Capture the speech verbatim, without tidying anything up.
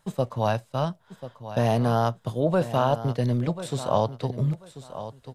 Verkäufer bei einer Probefahrt mit einem Luxusauto um